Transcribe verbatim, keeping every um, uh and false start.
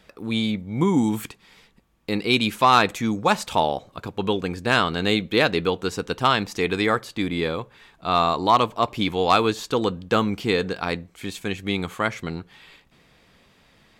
We moved in eighty-five to West Hall, a couple buildings down, and they yeah they built this at the time, state-of-the-art studio. Uh, a lot of upheaval. I was still a dumb kid. I just finished being a freshman.